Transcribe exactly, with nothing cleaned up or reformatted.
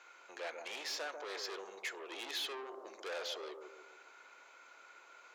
garniza, puede ser un chorizo, un pedazo de